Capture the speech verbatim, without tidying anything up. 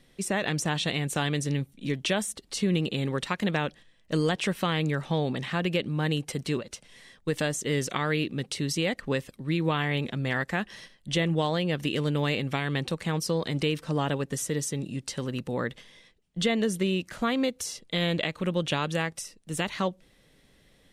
Reset. I'm Sasha Ann Simons, and if you're just tuning in, we're talking about electrifying your home and how to get money to do it. With us is Ari Matusiak with Rewiring America, Jen Walling of the Illinois Environmental Council, and Dave Collada with the Citizen Utility Board. Jen, does the Climate and Equitable Jobs Act, does that help